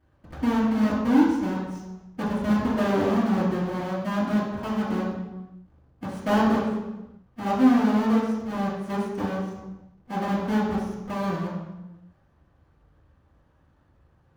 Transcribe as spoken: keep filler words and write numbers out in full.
And in one sense, it is not the very end of the world, not yet covered, established, having noticed our existence, and our purpose gone.